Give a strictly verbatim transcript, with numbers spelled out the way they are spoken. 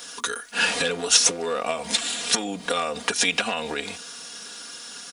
and it was for um, food um, to feed the hungry.